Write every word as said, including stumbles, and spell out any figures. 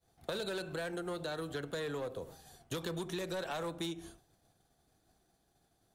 અલગ અલગ બ્રાન્ડનો દારૂ ઝડપાયેલો હતો. જો કે બુટલેગર આરોપી